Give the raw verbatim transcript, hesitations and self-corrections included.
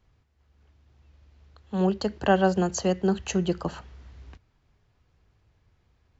мультик про разноцветных чудиков